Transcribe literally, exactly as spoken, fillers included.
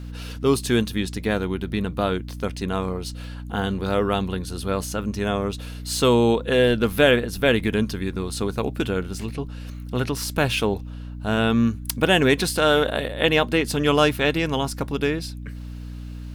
Those two interviews together would have been about thirteen hours, and with our ramblings as well, seventeen hours. So uh, they're very, it's a very good interview though. So we thought we'll put it out as a little, a little special. Um, but anyway, just uh, any updates on your life, Eddie, in the last couple of days?